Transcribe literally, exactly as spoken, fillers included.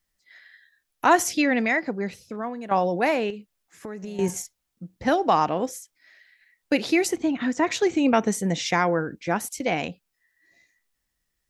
Us here in America, we're throwing it all away for these yeah. pill bottles. But here's the thing. I was actually thinking about this in the shower just today.